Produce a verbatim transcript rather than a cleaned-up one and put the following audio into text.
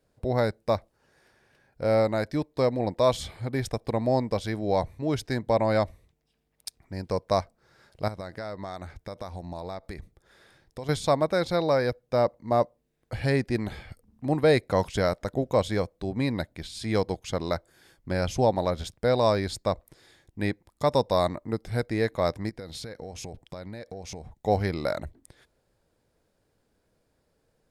puheitta näitä juttuja. Mulla on taas listattuna monta sivua muistiinpanoja, niin tota, lähdetään käymään tätä hommaa läpi. Tosissaan mä tein sellainen, että mä heitin mun veikkauksia, että kuka sijoittuu minnekin sijoitukselle meidän suomalaisista pelaajista, niin katsotaan nyt heti eka, että miten se osu tai ne osu kohilleen.